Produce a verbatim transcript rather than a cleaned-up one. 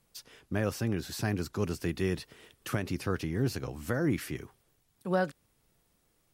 male singers who sound as good as they did twenty, thirty years ago. Very few. Well,